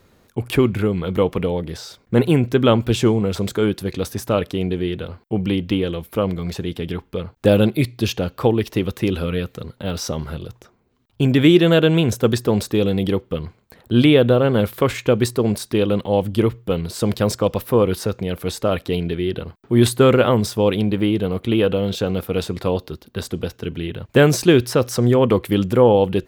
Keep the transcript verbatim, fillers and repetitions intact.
Och kuddrum är bra på dagis. Men inte bland personer som ska utvecklas till starka individer och bli del av framgångsrika grupper. Där den yttersta kollektiva tillhörigheten är samhället. Individen är den minsta beståndsdelen i gruppen. Ledaren är första beståndsdelen av gruppen som kan skapa förutsättningar för starka individer. Och ju större ansvar individen och ledaren känner för resultatet, desto bättre blir det. Den slutsats som jag dock vill dra av det